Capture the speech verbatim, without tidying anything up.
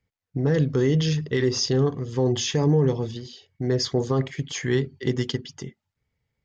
Maelbrigte et les siens vendent chèrement leur vie, mais sont vaincus, tués et décapités.